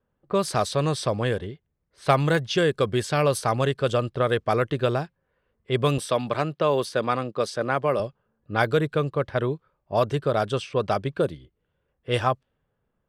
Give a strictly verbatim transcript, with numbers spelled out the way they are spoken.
ଙ୍କ ଶାସନ ସମୟରେ ସାମ୍ରାଜ୍ୟ ଏକ ବିଶାଳ ସାମରିକ ଯନ୍ତ୍ରରେ ପାଲଟିଗଲା ଏବଂ ସମ୍ଭ୍ରାନ୍ତ ଓ ସେମାନଙ୍କ ସେନାବଳ ନାଗରିକଙ୍କଠାରୁ ଅଧିକ ରାଜସ୍ୱ ଦାବି କରି ଏହା